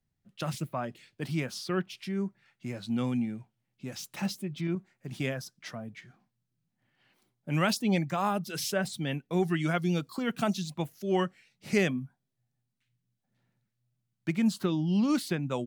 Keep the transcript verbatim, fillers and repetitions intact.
justified, that he has searched you, he has known you, he has tested you, and he has tried you. And resting in God's assessment over you, having a clear conscience before him, begins to loosen the